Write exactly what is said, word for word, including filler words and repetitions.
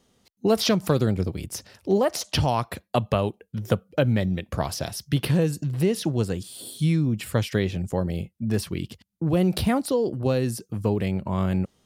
Let's jump further into the weeds. Let's talk about the amendment process, because this was a huge frustration for me this week. When council was voting on